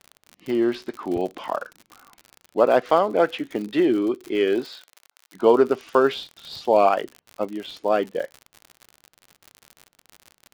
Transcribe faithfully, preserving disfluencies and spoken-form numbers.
here's the cool part. What I found out you can do is go to the first slide of your slide deck.